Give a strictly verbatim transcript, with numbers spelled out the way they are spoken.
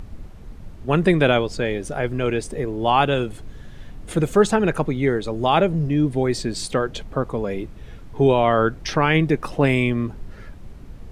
One thing that I will say is I've noticed a lot of, for the first time in a couple of years, a lot of new voices start to percolate who are trying to claim